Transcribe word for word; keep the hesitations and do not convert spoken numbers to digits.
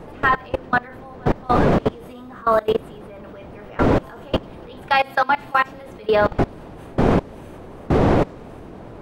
Have a wonderful, wonderful, amazing holiday season with your family, okay? Thanks guys so much for watching this video.